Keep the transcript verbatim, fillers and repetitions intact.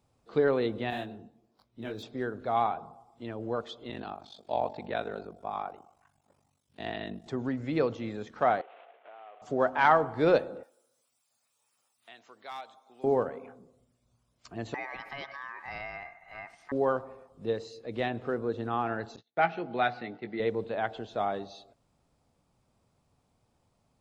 Clearly, again, you know, the Spirit of God, you know, works in us all together as a body. And to reveal Jesus Christ uh, for our good and for God's glory. And so, for this, again, privilege and honor, it's a special blessing to be able to exercise